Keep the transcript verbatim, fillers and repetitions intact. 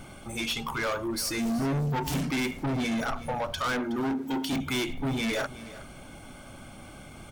Haitian Creole, you will say no occupé kounya. One more time, no occupé kounya.